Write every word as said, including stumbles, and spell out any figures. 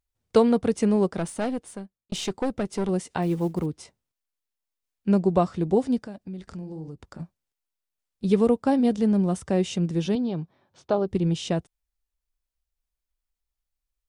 Томно протянула красавица и щекой потерлась о его грудь. На губах любовника мелькнула улыбка. Его рука медленным ласкающим движением стала перемещаться